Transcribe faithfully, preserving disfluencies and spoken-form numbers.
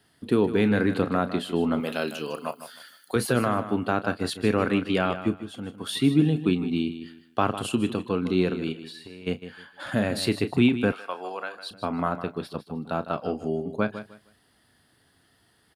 Tutti ben ritornati su Una mela al giorno. Questa è una puntata che spero arrivi a più persone possibili, quindi parto subito col dirvi: se eh, siete qui, per favore spammate questa puntata ovunque.